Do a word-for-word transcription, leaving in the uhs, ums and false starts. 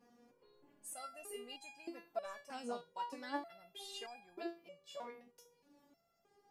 Serve this immediately with parathas or butter naan and I'm sure you will enjoy it.